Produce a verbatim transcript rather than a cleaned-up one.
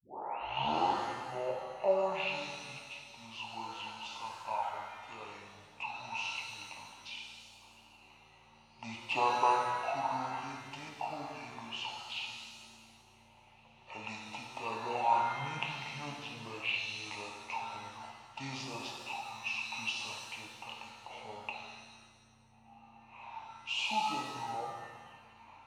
Soudainement,